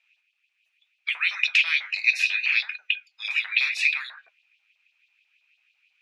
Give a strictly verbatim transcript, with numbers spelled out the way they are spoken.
Around the time the incident happened, author Nancy Garber